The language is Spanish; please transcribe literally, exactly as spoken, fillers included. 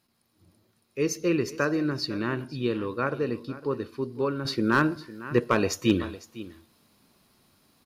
Es el estadio nacional y el hogar del equipo de fútbol nacional de Palestina.